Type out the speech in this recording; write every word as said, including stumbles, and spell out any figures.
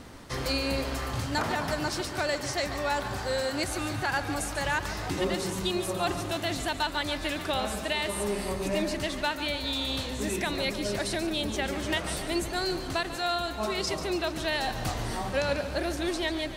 I naprawdę w naszej szkole dzisiaj była y, niesamowita atmosfera. Przede wszystkim sport to też zabawa, nie tylko stres. W tym się też bawię i zyskam jakieś osiągnięcia różne, więc no, bardzo czuję się w tym dobrze. Ro, rozluźnia mnie